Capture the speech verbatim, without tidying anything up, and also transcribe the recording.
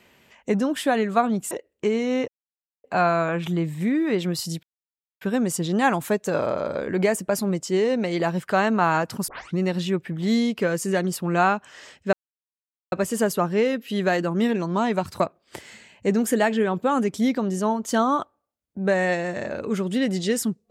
Et donc, je suis allée le voir mixer et euh, je l'ai vu et je me suis dit, purée, mais c'est génial. En fait, euh, le gars, c'est pas son métier, mais il arrive quand même à transmettre une énergie au public. Euh, ses amis sont là. Il va passer sa soirée, puis il va aller dormir et le lendemain, il va retrouver. Et donc, c'est là que j'ai eu un peu un déclic en me disant, tiens, ben, aujourd'hui, les D J sont